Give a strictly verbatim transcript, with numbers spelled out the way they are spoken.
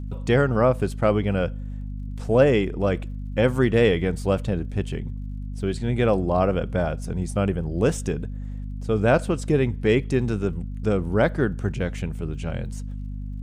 Darren Ruff is probably going to play like every day against left-handed pitching. So he's going to get a lot of at-bats, and he's not even listed. So that's what's getting baked into the, the record projection for the Giants.